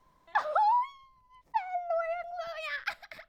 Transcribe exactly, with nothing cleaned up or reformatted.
แฟนรวยจังเลยอะ